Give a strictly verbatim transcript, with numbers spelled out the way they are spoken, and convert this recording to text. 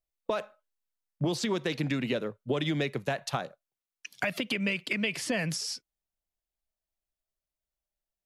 but we'll see what they can do together. What do you make of that tie-up? I think it make it makes sense.